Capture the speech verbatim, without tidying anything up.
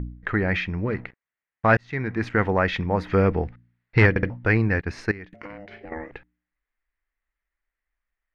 creation week. I assume that this revelation was verbal. He had been there to see it and hear it.